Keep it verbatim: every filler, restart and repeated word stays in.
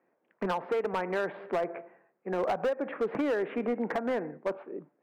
And I'll say to my nurse, like, you know, a beverage was here, she didn't come in. What's